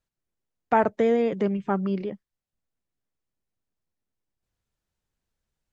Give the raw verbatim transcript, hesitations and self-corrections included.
parte de, de mi familia.